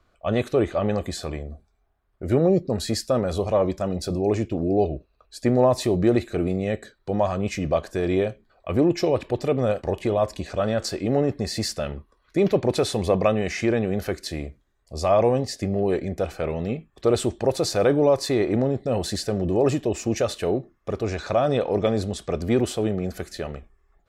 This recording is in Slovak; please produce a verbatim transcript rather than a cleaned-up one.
a niektorých aminokyselín. V imunitnom systéme zohrá vitamín C dôležitú úlohu. Stimuláciou bielých krviniek pomáha ničiť baktérie a vylučovať potrebné protilátky chrániace imunitný systém. Týmto procesom zabraňuje šíreniu infekcií. Zároveň stimuluje interferóny, ktoré sú v procese regulácie imunitného systému dôležitou súčasťou, pretože chránia organizmus pred vírusovými infekciami.